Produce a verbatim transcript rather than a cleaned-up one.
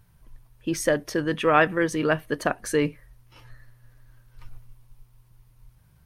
he said to the driver as he left the taxi.